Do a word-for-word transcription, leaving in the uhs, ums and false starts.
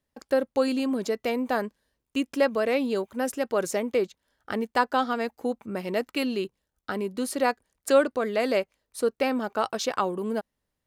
तर पयलीं म्हजे तँतान तितले बरे येवंक नासले पर्संटेज आनी ताका हांवें खूब मेहनत केल्ली आनी दुसऱ्याक चड पडलेले सो तें म्हाका अशें आवडूंक ना.